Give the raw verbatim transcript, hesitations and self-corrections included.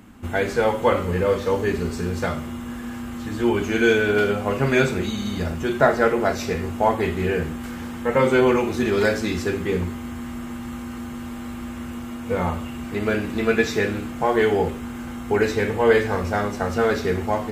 还是要换回到消费者身上。其实我觉得好像没有什么意义啊，就大家都把钱花给别人，那到最后都不是留在自己身边，对啊，你们你们的钱花给我，我的钱花给厂商，厂商的钱花